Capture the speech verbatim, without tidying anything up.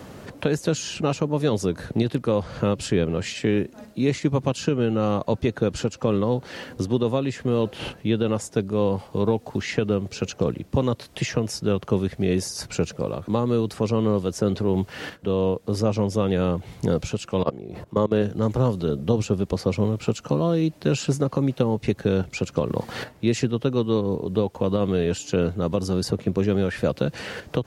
To jest też nasz obowiązek, nie tylko przyjemność. Jeśli popatrzymy na opiekę przedszkolną, zbudowaliśmy od jedenastego roku siedem przedszkoli. Ponad tysiąc dodatkowych miejsc w przedszkolach. Mamy utworzone nowe centrum do zarządzania przedszkolami. Mamy naprawdę dobrze wyposażone przedszkola i też znakomitą opiekę przedszkolną. Jeśli do tego do, dokładamy jeszcze na bardzo wysokim poziomie oświatę, to